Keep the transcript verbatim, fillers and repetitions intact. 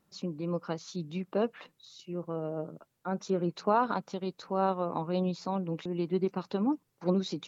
C'est une démocratie du peuple sur euh, un territoire, un territoire en réunissant donc les deux départements. Pour nous, c'est